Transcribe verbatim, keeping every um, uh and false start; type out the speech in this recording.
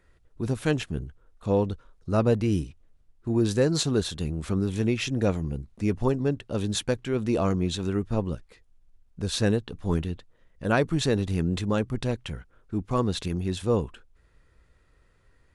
with a Frenchman called Labadie, who was then soliciting from the Venetian government the appointment of Inspector of the Armies of the Republic. The Senate appointed, and I presented him to my protector, who promised him his vote.